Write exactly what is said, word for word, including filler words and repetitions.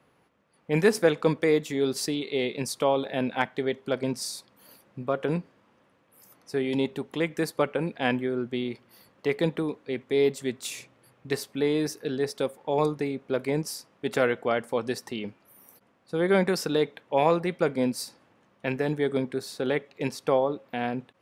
In this welcome page, you'll see a install and activate plugins button. So you need to click this button and you will be taken to a page which displays a list of all the plugins which are required for this theme. So we're going to select all the plugins and then we are going to select install and